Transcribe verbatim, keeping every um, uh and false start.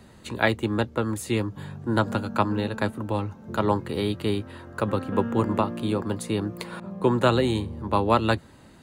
chừng ai tìm mất bấm xiêm nằm tại cái cầm này là cái football cái long cái cái cái bậc cái bậc buôn bạc cái yo mình xiêm cùng ta lấy bảo vật là